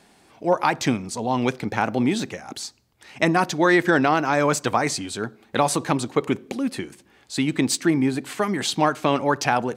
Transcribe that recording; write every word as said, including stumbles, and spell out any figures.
or iTunes along with compatible music apps. And not to worry if you're a non-iOS device user, it also comes equipped with Bluetooth, so you can stream music from your smartphone or tablet